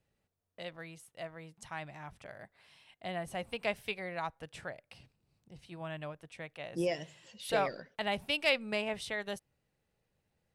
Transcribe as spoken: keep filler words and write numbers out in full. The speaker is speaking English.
every every time after. And I, so I think I figured out the trick, if you want to know what the trick is. Yes, share. So, and I think I may have shared this